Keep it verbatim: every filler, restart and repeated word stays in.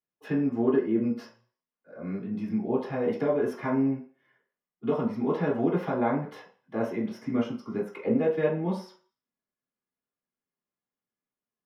finden wurde eben, ähm, in diesem Urteil ich glaube, es kann doch, in diesem Urteil wurde verlangt, dass eben das Klimaschutzgesetz geändert werden muss.